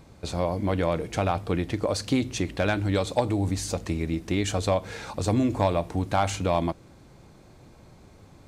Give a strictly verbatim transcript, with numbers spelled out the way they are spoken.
Ez a magyar családpolitika, az kétségtelen, hogy az adó visszatérítés, az a, az a munkaalapú társadalmat